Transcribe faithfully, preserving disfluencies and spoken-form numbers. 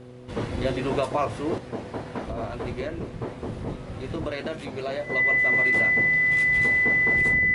yang diduga palsu uh, antigen itu beredar di wilayah Pelabuhan Samarinda.